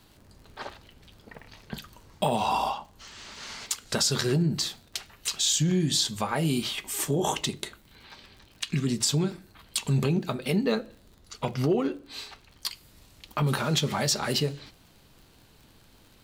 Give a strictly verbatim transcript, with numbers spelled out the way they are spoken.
Oh, das Rind. Süß, weich, fruchtig über die Zunge und bringt am Ende, obwohl amerikanische Weißeiche